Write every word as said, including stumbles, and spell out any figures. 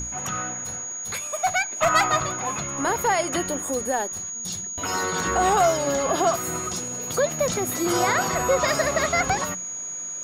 ما فائدة الخوذات؟ أوه. قلت تسلية؟